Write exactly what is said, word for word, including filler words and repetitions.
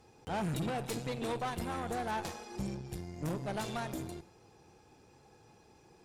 เมื่อกินปิ้งหนูบ้านเฮาเด้อละหนูกำลังมัน